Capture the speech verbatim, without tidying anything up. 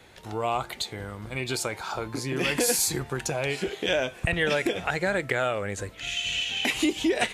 rock tomb, and he just like hugs you like super tight. Yeah. And you're like, I gotta go, and he's like, shh. Yeah.